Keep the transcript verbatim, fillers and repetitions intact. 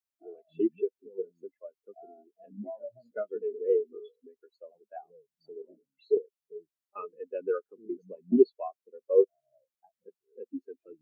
doing shapeshifting to a centralized company, and we have discovered a way in which to make ourselves a balance, so we're going to pursue it. Um, and then there are companies like Uniswap that are both a decentralized